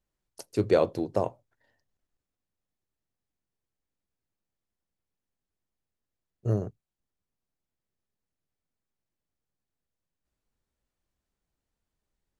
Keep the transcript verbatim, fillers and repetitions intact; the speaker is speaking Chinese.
就不要读到。嗯